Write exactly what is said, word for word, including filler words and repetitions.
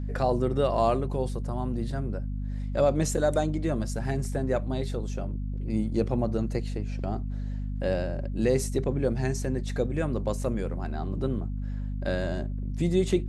kaldırdığı ağırlık olsa tamam diyeceğim de. Ya bak mesela ben gidiyorum mesela handstand yapmaya çalışıyorum. Yapamadığım tek şey şu an. Ee, L sit yapabiliyorum. Handstand'e çıkabiliyorum da basamıyorum hani anladın mı? Ee, videoyu çek